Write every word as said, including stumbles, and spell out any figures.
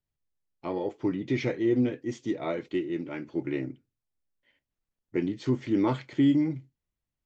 Aber auf politischer Ebene ist die AfD eben ein Problem. Wenn die zu viel Macht kriegen,